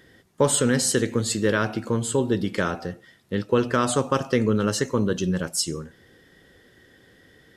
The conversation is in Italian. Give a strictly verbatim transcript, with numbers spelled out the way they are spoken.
Possono essere considerati console dedicate, nel qual caso appartengono alla seconda generazione.